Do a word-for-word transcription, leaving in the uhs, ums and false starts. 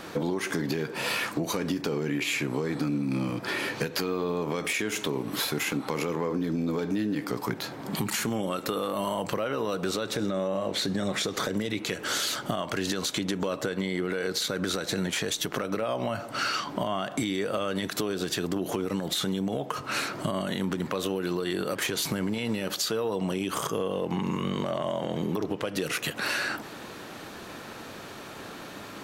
Обложка, где «Уходи, товарищ Байден». Это вообще что? Совершенно пожар во время наводнения какой-то? Ну, почему? Это правило обязательно в Соединенных Штатах Америки. Президентские дебаты, они являются обязательной частью программы. И никто из этих двух увернуться не мог. Им бы не позволило и общественное мнение в целом, и их группы поддержки.